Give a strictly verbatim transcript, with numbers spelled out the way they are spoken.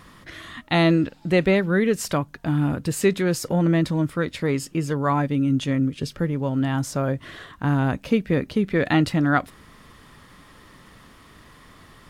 And their bare-rooted stock, uh, deciduous, ornamental and fruit trees, is arriving in June, which is pretty well now. So uh, keep your keep your antenna up.